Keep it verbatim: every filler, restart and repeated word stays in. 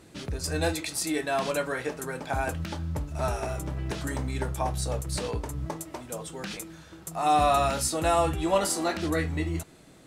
with this. And as you can see it now, whenever I hit the red pad, uh, the green meter pops up, so you know it's working. Uh, so now you want to select the right MIDI